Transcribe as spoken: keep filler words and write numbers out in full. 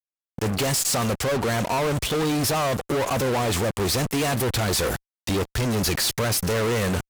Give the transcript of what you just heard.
The guests on the program are employees of or otherwise represent the advertiser. The opinions expressed therein